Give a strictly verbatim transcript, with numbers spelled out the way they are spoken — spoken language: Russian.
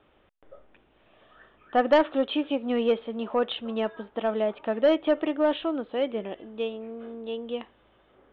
Тогда включи фигню, если не хочешь меня поздравлять. Когда я тебя приглашу на свои день... деньги?